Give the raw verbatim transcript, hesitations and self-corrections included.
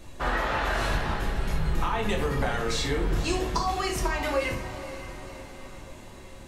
I never embarrass you. You always find a way to